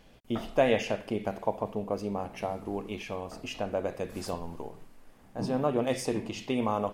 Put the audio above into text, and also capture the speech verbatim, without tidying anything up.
így teljesebb képet kaphatunk az imádságról és az Istenbe vetett bizalomról. Ez olyan nagyon egyszerű kis témának